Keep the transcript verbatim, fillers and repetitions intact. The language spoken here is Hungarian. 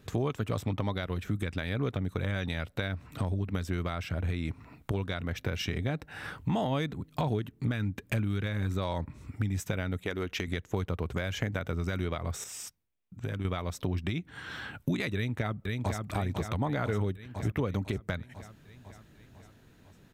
volt, vagy azt mondta magáról, hogy független jelölt, amikor elnyerte a hódmezővásárhelyi polgármesterséget. Majd, ahogy ment előre ez a miniszterelnök jelöltségért folytatott verseny, tehát ez az előválaszt előválasztós díj, úgy egyre inkább, inkább állította magáról, hogy ő tulajdonképpen